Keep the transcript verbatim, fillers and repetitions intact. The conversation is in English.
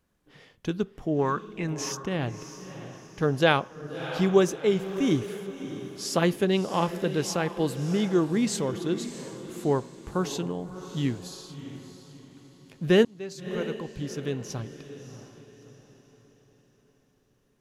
to the poor instead. Turns out he was a thief, siphoning off the disciples' meager resources for personal use. Then this critical piece of insight.